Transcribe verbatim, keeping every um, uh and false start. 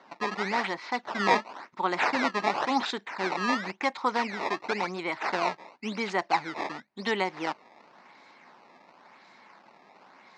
pèlerinage à Fatima pour la célébration ce treize mai du quatre-vingt-dix-septième anniversaire des apparitions de la Vierge.